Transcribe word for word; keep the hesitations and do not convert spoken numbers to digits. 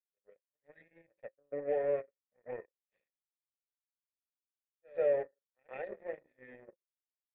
read four words. So I'm going to